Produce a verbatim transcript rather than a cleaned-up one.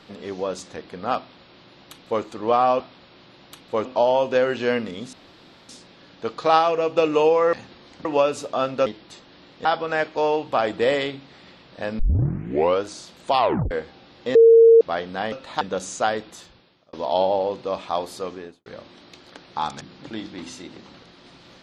it was taken up. For throughout, for all their journeys, the cloud of the Lord was on the tabernacle by day, and was fire in by night in the sight of all the house of Israel. Amen. Please be seated.